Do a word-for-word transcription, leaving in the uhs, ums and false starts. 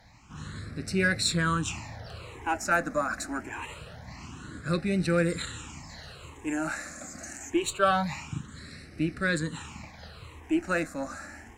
the T R X Challenge outside the box workout. I hope you enjoyed it. You know, be strong, be present, be playful,